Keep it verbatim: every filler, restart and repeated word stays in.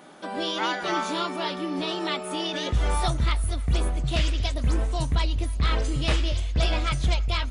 Anything genre you name, I did it. So hot, sophisticated, got the roof on fire 'cause I created. Later hot track, I